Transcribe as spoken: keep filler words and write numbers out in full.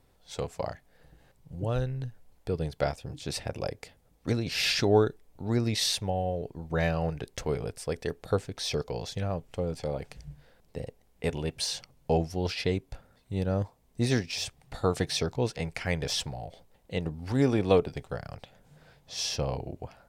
so far. One building's bathrooms just had like really short, really small, round toilets. Like they're perfect circles. You know how toilets are like that ellipse oval shape, you know? These are just perfect circles and kind of small and really low to the ground. So